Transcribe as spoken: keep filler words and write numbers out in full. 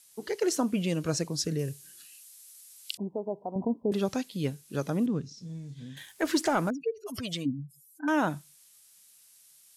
O que é que eles estão pedindo para ser conselheira? Eu já estava em conselho de autarquia, já estava em duas. Uhum. Eu fiz, tá, mas o que eles estão pedindo? Ah,